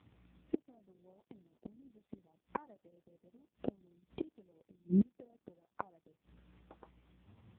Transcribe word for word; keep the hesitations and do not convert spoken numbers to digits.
Se graduó en la Universidad Árabe de Beirut con un título en literatura árabe.